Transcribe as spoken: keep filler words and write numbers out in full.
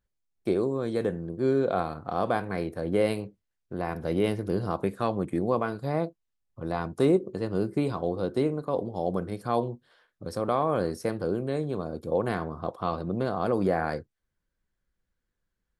kiểu gia đình cứ ờ, ở ban này thời gian, làm thời gian xem thử hợp hay không rồi chuyển qua ban khác, rồi làm tiếp rồi xem thử khí hậu thời tiết nó có ủng hộ mình hay không, rồi sau đó rồi xem thử nếu như mà chỗ nào mà hợp hợp thì mình mới ở lâu dài.